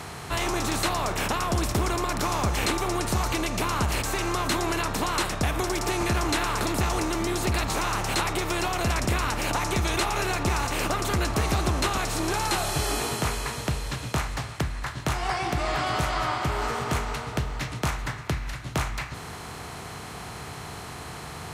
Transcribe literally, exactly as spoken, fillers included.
My image is hard, I always put on my guard. Even when talking to God, sit in my room and I plot. Everything that I'm not comes out in the music I tried. I give it all that I got, I give it all that I got. I'm trying to think on the blocks, no.